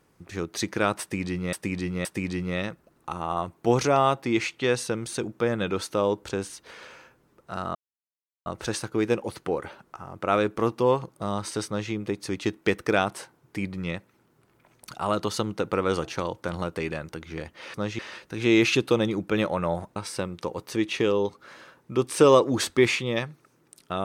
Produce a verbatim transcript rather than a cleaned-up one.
že třikrát týdně, týdně, týdně a pořád ještě jsem se úplně nedostal přes, a, a přes takový ten odpor. A právě proto a, se snažím teď cvičit pětkrát týdně, ale to jsem teprve začal tenhle týden, takže, snažím, takže ještě to není úplně ono. A jsem to odcvičil docela úspěšně.